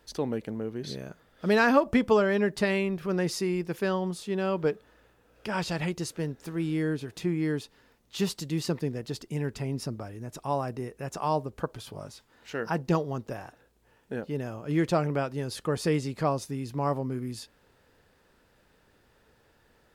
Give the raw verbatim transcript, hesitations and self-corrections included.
Still making movies. Yeah. I mean, I hope people are entertained when they see the films, you know, but gosh, I'd hate to spend three years or two years just to do something that just entertains somebody. And that's all I did. That's all the purpose was. Sure. I don't want that. Yeah. You know, you're talking about, you know, Scorsese calls these Marvel movies